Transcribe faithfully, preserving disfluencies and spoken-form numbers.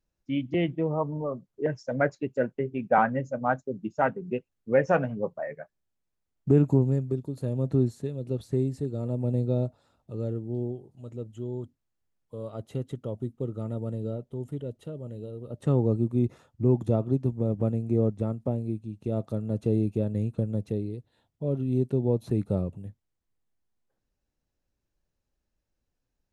चीजें जो हम यह समझ के चलते हैं कि गाने समाज को दिशा देंगे, वैसा नहीं हो पाएगा। बिल्कुल, मैं बिल्कुल सहमत हूँ इससे। मतलब सही से गाना बनेगा, अगर वो मतलब जो अ, अच्छे अच्छे टॉपिक पर गाना बनेगा तो फिर अच्छा बनेगा, अच्छा होगा, क्योंकि लोग जागृत ब- बनेंगे और जान पाएंगे कि क्या करना चाहिए क्या नहीं करना चाहिए। और ये तो बहुत सही कहा आपने।